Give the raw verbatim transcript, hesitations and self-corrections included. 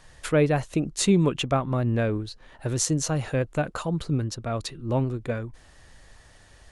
Afraid I think too much about my nose, ever since I heard that compliment about it long ago.